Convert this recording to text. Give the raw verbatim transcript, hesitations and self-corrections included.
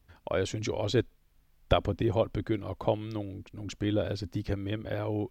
Og jeg synes jo også, at der på det hold begynder at komme nogle, nogle spillere. Altså Dika Mem er jo